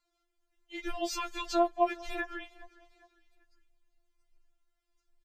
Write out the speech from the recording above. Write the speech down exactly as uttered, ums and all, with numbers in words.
You can also filter out what it can read.